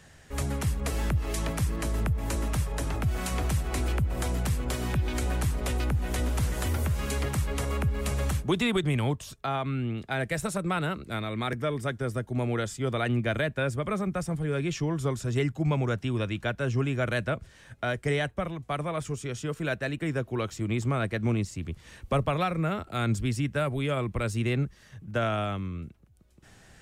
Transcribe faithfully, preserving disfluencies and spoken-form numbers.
vuit i divuit minuts. Um, aquesta setmana, en el marc dels actes de commemoració de l'any Garreta, es va presentar a Sant Feliu de Guíxols el segell commemoratiu dedicat a Juli Garreta, eh, creat per part de l'Associació Filatèlica i de Col·leccionisme d'aquest municipi. Per parlar-ne, ens visita avui el president de...